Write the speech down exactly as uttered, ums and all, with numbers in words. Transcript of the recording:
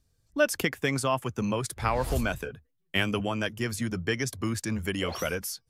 Let's kick things off with the most powerful method, and the one that gives you the biggest boost in video credits,